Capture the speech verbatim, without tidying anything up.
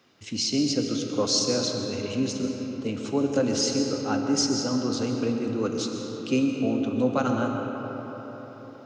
A eficiência dos processos de registro tem fortalecido a decisão dos empreendedores que encontro no Paraná